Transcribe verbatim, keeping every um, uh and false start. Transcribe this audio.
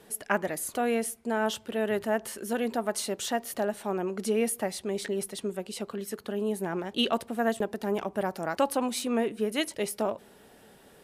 Adres. To jest nasz priorytet, zorientować się przed telefonem, gdzie jesteśmy, jeśli jesteśmy w jakiejś okolicy, której nie znamy i odpowiadać na pytania operatora. To, co musimy wiedzieć, to jest to,